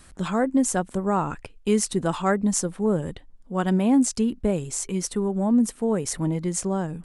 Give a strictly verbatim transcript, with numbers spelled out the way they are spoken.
The hardness of the rock is to the hardness of wood what a man's deep bass is to a woman's voice when it is low.